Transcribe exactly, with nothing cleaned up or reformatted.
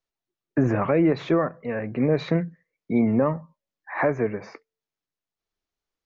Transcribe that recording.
Dɣa Yasuɛ iɛeyyen-asen, inna: Ḥadret!